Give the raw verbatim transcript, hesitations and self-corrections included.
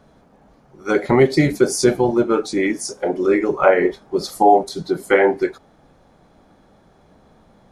The Committee for Civil Liberties and Legal Aid was formed to defend the